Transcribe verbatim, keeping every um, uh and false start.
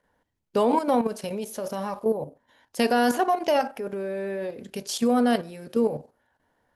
너무너무 재밌어서 하고, 제가 사범대학교를 이렇게 지원한 이유도